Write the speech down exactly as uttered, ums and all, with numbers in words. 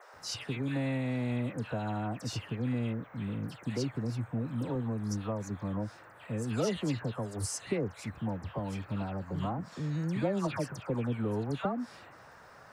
תחקירים את התחקירים מקידי עיתונות נשמעו מאוד מאוד מוזר בזמנו. לא יש מי שאתה רוצה לשמוע בפעם הראשונה על הבמה, גם אם אחר כך אתה לומד לאהוב אותם,